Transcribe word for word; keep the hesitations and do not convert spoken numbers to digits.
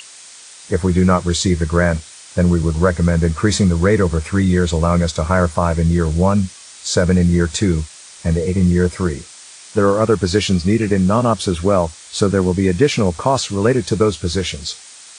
If we do not receive the grant, then we would recommend increasing the rate over three years, allowing us to hire five in year one, seven in year two, and eight in year three. There are other positions needed in non-ops as well, so there will be additional costs related to those positions.